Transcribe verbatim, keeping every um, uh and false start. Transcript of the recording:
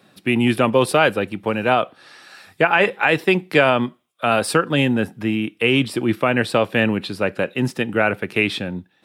It's being used on both sides, like you pointed out. Yeah, I, I think um, uh, certainly in the, the age that we find ourselves in, which is like that instant gratification,